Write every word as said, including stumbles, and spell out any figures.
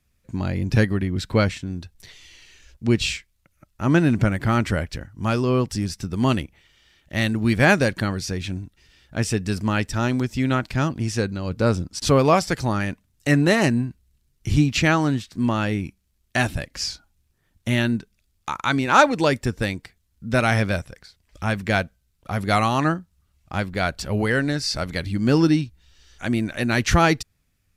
My integrity was questioned, which I'm an independent contractor. My loyalty is to the money. And we've had that conversation. I said, does my time with you not count? He said, no, it doesn't. So I lost a client. And then he challenged my ethics. And I mean, I would like to think that I have ethics. I've got, I've got honor. I've got awareness. I've got humility. I mean, and I try to